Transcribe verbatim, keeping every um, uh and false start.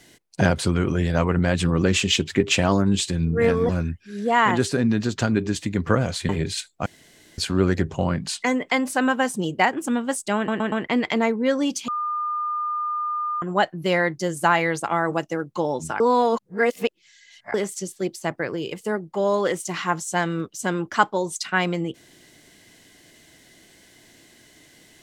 Absolutely. And I would imagine relationships get challenged and, really? and, and, yes. and just, and just time to just decompress. Yeah, it's, it's really good points. And, and some of us need that and some of us don't. And, and I really take on what their desires are, what their goals are. Oh, is to sleep separately. If their goal is to have some, some couples time in the